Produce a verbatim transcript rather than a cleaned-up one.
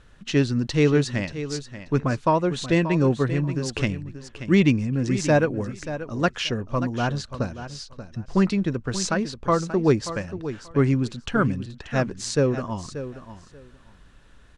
in the tailor's hands, with my father standing over him with his cane, reading him as he sat at work, a lecture upon the latus clavus, and pointing to the precise part of the waistband where he was determined to have it sewed on.